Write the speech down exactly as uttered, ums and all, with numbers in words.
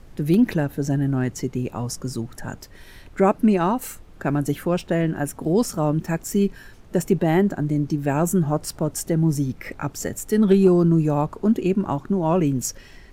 De Winkler für seine neue C D ausgesucht hat. Drop Me Off kann man sich vorstellen als Großraumtaxi, das die Band an den diversen Hotspots der Musik absetzt, in Rio, New York und eben auch New Orleans.